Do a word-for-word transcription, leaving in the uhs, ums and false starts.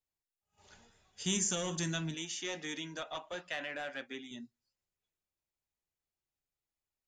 He served in the militia during the Upper Canada Rebellion.